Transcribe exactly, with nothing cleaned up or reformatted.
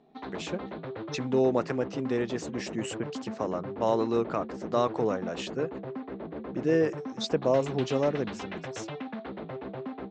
beşe. Şimdi o matematiğin derecesi düştü yüz kırk iki falan. Bağlılığı kalktı. Daha kolaylaştı. Bir de işte bazı hocalar da bizim biliriz.